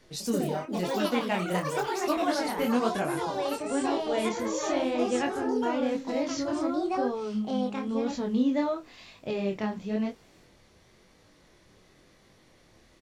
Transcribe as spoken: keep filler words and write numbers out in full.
estudio y después de Caridad. ¿Cómo es este nuevo trabajo? Bueno, pues se llega con un aire fresco, con un nuevo sonido, eh, canciones